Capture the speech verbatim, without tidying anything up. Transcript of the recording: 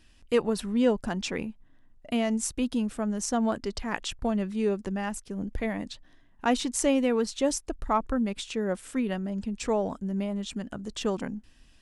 It was real country, and speaking from the somewhat detached point of view of the masculine parent, I should say there was just the proper mixture of freedom and control in the management of the children.